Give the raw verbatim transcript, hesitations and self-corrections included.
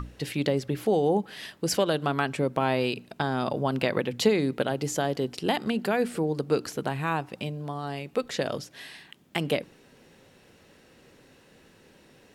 a few days before was followed my mantra by uh, one, get rid of two. But I decided, let me go through all the books that I have in my bookshelves and get